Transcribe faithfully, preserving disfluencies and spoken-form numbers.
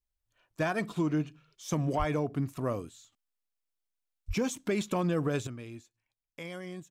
That included some wide open throws. Just based on their resumes, Arians